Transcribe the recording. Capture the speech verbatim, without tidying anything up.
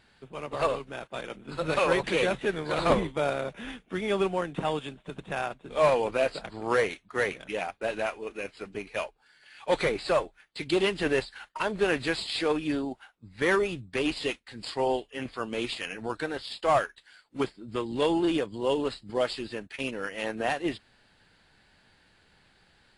with one of our oh. roadmap items. This is a oh, great okay. suggestion, and oh. we've uh, bringing a little more intelligence to the tab. To oh, well, that's exactly. great, great. Yeah, yeah that, that, that's a big help. Okay, so to get into this, I'm going to just show you very basic control information, and we're going to start with the lowly of lowest brushes in Painter, and that is